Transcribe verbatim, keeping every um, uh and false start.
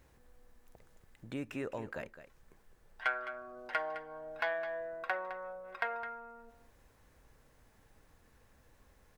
琉球音階。